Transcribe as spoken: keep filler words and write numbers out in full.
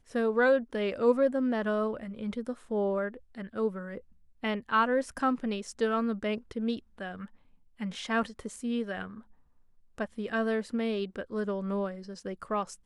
So rode they over the meadow and into the ford and over it, and Otter's company stood on the bank to meet them, and shouted to see them. But the others made but little noise as they crossed